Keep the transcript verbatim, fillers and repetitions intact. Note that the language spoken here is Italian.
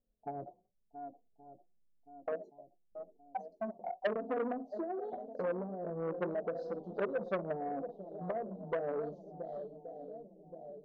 Le formazioni eh, quella che ho sentito io sono Bad Day,